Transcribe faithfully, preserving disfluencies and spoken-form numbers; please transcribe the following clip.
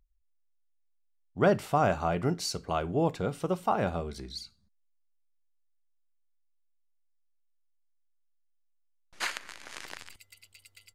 Red fire hydrants supply water for the fire hoses.